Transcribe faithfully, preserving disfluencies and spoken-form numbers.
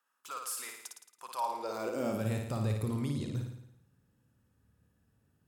Plötsligt, på tal om den här överhettande ekonomin,